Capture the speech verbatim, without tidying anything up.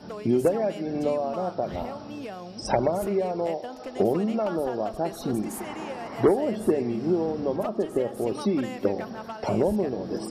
ユダヤ人のあなたがサマリアの女の私にどうして水を飲ませてほしいと頼むのです